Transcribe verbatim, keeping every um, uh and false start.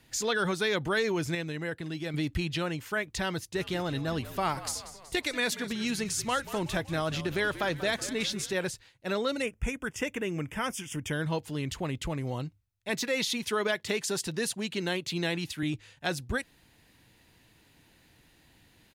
Slugger Jose Abreu was named the American League M V P, joining Frank Thomas, Dick Allen, and Nellie Fox. Ticketmaster will be using smartphone technology to verify vaccination status and eliminate paper ticketing when concerts return, hopefully in twenty twenty-one. And today's She Throwback takes us to this week in nineteen ninety-three as Brit...